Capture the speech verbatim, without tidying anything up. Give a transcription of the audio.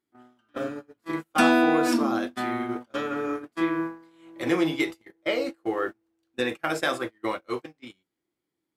O two, five, four, slide to O two. And then when you get to your A chord, then it kind of sounds like you're going open D,